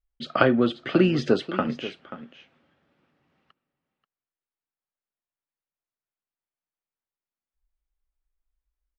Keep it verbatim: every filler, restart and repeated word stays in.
I was pleased as punch.